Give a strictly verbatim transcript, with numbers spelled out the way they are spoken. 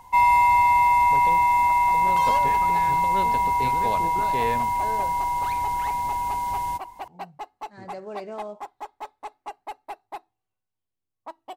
มันต้องต้องเริ่มกับตัวต้องเริ่มจากตัวเองก่อนพี่เกมเอออ่าเดี๋ยวโบเลยโทร